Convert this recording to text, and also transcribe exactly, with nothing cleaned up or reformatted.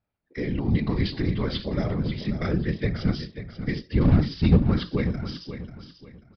El único distrito escolar municipal de Texas gestiona cinco escuelas.